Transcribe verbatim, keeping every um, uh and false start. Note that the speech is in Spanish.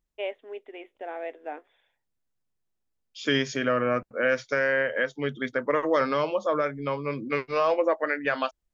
que es muy triste, la verdad. Sí, sí, la verdad, este es muy triste, pero bueno, no vamos a hablar, no, no, no no vamos a poner ya más